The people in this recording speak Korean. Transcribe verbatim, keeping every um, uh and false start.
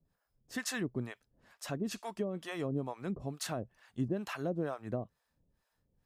칠칠육구 님, 자기 식구 껴안기에 여념없는 검찰, 이젠 달라져야 합니다.